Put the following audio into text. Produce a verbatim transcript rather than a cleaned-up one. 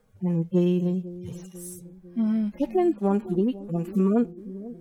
on a daily basis. Mm-hmm. Second, once a week, once a month,